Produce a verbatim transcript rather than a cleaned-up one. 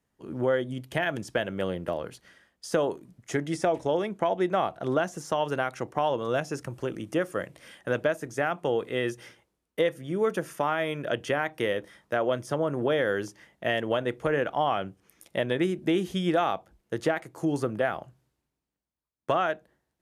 where you can't even spend a million dollars. So should you sell clothing? Probably not, unless it solves an actual problem, unless it's completely different. And the best example is if you were to find a jacket that when someone wears and when they put it on and they, they heat up, the jacket cools them down. But